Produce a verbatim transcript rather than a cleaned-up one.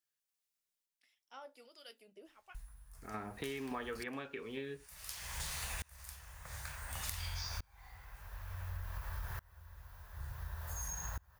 Ờ, trường của tôi là trường tiểu học á. À, thì mọi giáo viên mà kiểu như